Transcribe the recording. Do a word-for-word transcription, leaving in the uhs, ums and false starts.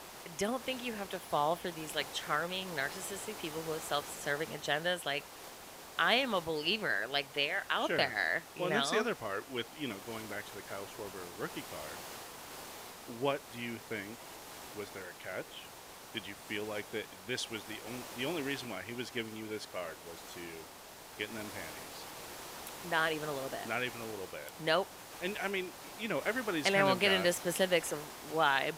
Don't think you have to fall for these like charming, narcissistic people who have self-serving agendas. Like, I am a believer. Like, they're out sure. there. You well, know? That's the other part with, you know, going back to the Kyle Schwarber rookie card. What do you think? Was there a catch? Did you feel like that this was the only, the only reason why he was giving you this card was to get in them panties? Not even a little bit. Not even a little bit. Nope. And, I mean, you know, everybody's And I won't get got, into specifics of why,